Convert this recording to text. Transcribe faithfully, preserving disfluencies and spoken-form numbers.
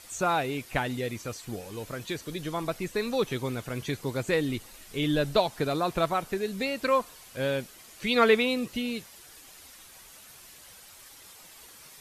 e Cagliari-Sassuolo. Francesco Di Giovan Battista in voce, con Francesco Caselli e il Doc dall'altra parte del vetro. Eh, fino alle venti